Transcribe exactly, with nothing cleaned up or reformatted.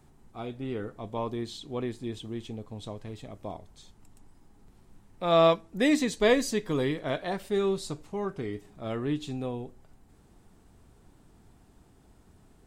idea about this. What is this regional consultation about? Uh, this is basically a F A O supported uh, regional